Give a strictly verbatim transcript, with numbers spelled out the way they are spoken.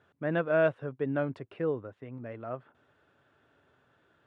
Men of Earth have been known to kill the thing they love.